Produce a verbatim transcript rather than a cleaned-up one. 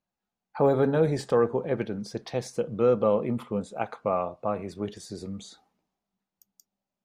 However, no historical evidence attests that Birbal influenced Akbar by his witticisms.